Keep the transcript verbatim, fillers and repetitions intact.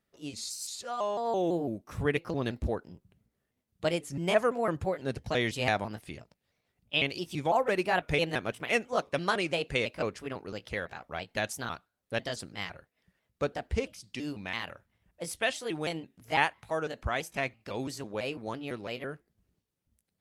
is so critical and important. But it's never more important than the players you have on the field. And if you've already got to pay them that much money, and look, the money they pay a coach, we don't really care about, right? That's not, that doesn't matter. But the picks do matter, especially when that part of the price tag goes away one year later.